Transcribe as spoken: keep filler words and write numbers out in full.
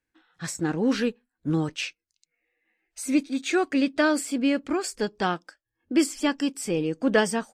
а снаружи ночь. Светлячок летал себе просто так, без всякой цели, куда захочет.